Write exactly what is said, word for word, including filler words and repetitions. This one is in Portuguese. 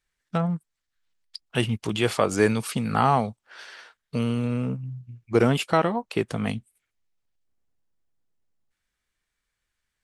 Então, a gente podia fazer no final um grande karaokê também.